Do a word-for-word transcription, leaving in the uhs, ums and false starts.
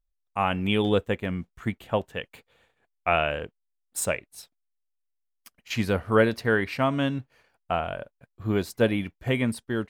on Neolithic and pre-Celtic uh, sites. She's a hereditary shaman uh, who has studied pagan spirit